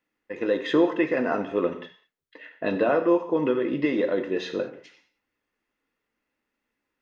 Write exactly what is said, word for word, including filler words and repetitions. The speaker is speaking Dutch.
gelijksoortig en aanvullend. En daardoor konden we ideeën uitwisselen.